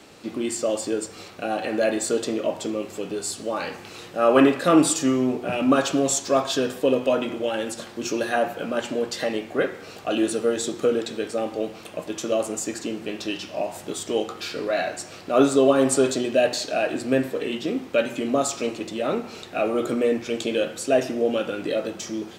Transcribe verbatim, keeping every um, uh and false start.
degrees Celsius, uh, and that is certainly optimum for this wine. Uh, when it comes to uh, much more structured, fuller-bodied wines, which will have a much more tannic grip, I'll use a very superlative example of the two thousand sixteen vintage of the Stork Shiraz. Now, this is a wine certainly that uh, is meant for aging, but if you must drink it young, I would recommend drinking it slightly warmer than the other two